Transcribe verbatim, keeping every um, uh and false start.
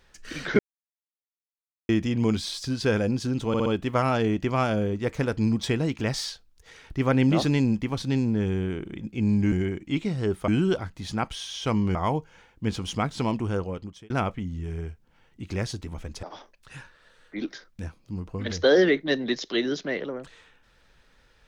Det er en måneds tid til halvanden siden, tror jeg. Det var, det var, jeg kalder den Nutella i glas. Det var nemlig ja. sådan en, det var sådan en, en, en, en ikke havde farveagtig snaps som farve, men som smagte, som om du havde rørt Nutella op i, øh, i glasset. Det var fantastisk. Ja. Vildt. Ja, det må vi prøve. Men det. Stadigvæk med den lidt sprittede smag, eller hvad?